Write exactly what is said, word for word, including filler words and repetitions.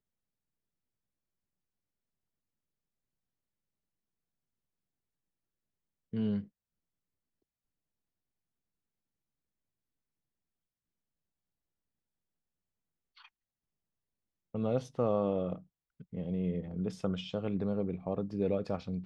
امم. انا يا اسطى يعني لسه مش شاغل دماغي بالحوارات دي دلوقتي عشان